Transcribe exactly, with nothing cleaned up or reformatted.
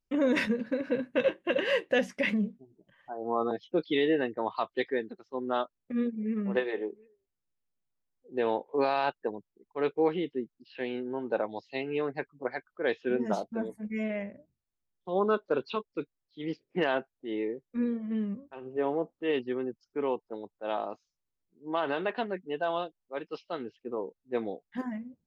うん。確かに。はい、もうなんか一切れでなんかもうはっぴゃくえんとかそんなうんうん。レベル。でも、うわーって思って、これコーヒーと一緒に飲んだらもうせんよんひゃく、ごひゃくくくらいするんいや、だって思って。しますね。そうなったらちょっと厳しいなっていううんうん。感じで思って自分で作ろうって思ったら、まあなんだかんだ値段は割としたんですけど、でも、はい。